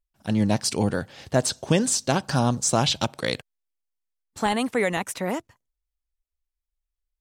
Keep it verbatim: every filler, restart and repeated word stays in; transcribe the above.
on your next order. That's quince.com slash upgrade. Planning for your next trip?